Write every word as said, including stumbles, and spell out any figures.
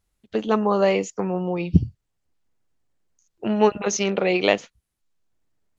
Pues la moda es como muy un mundo sin reglas.